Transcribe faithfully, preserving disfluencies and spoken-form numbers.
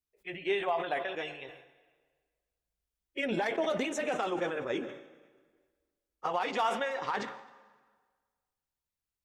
कि ये जो आपने लाइटें लगाई हैं, इन लाइटों का दीन से क्या ताल्लुक है मेरे भाई? हवाई जहाज में हज